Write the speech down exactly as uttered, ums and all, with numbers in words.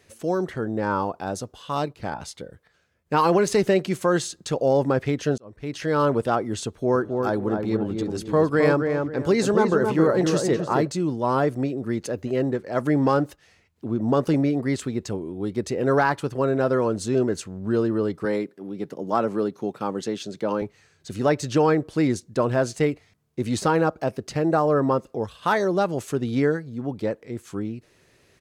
formed her now as a podcaster. Now, I want to say thank you first to all of my patrons on Patreon. Without your support, I wouldn't be able to do this program. And please remember, if you're interested, I do live meet and greets at the end of every month. We monthly meet and greets. We get to we get to interact with one another on Zoom. It's really, really great. We get a lot of really cool conversations going. So if you'd like to join, please don't hesitate. If you sign up at the ten dollars a month or higher level for the year, you will get a free